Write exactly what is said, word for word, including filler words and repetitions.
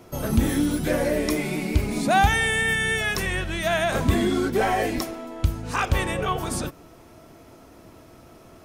A new day. Say it is, yeah. A new day. How many know it's a